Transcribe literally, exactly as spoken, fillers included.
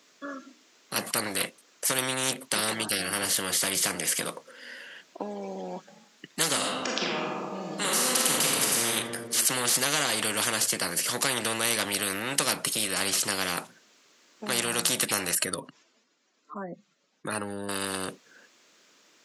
あったんで、それ見に行ったみたいな話もしたりしたんですけど、おなんかその時は、まあ、その時も結構質問しながらいろいろ話してたんですけど、他にどんな映画見るんとかって聞いたりしながら、まあいろいろ聞いてたんですけど、はい、あのー、